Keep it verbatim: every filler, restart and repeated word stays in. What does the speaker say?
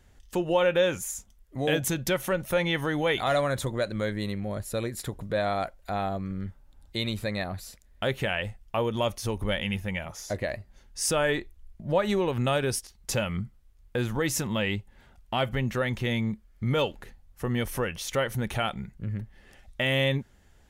for what it is. Well, it's a different thing every week. I don't want to talk about the movie anymore, so let's talk about um, anything else. Okay, I would love to talk about anything else. Okay. So what you will have noticed, Tim, is recently I've been drinking milk from your fridge, straight from the carton. Mm-hmm. And